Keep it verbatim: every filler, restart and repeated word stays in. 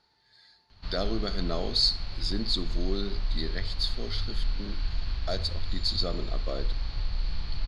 Darüber hinaus sind sowohl die Rechtsvorschriften als auch die Zusammenarbeit